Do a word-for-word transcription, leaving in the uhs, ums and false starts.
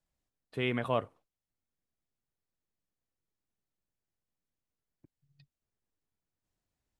Sí, mejor.